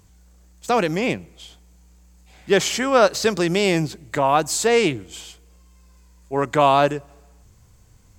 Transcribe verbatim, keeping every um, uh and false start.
That's not what it means. Yeshua simply means God saves, or God